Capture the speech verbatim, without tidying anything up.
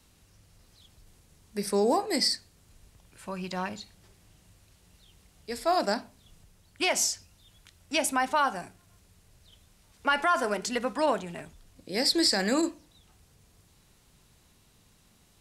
Before what, miss? Before he died. Your father? Yes. Yes, my father. My brother went to live abroad, you know. Yes, miss, I know.